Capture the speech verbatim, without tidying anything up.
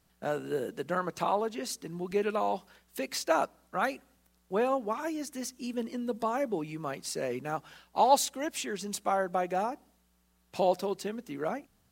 uh, the, the dermatologist and we'll get it all fixed up, right? Well, why is this even in the Bible, you might say? Now, all Scripture is inspired by God. Paul told Timothy, right?